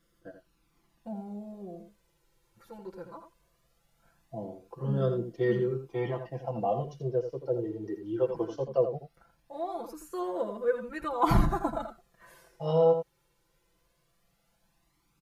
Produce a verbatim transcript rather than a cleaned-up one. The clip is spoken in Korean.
네. 오, 그 정도 되나? 어, 그러면 대략, 대략 해서 한 만 오천 자 썼다는 얘기인데 네가 그걸 썼다고? 어, 썼어. 왜 못 믿어? 아,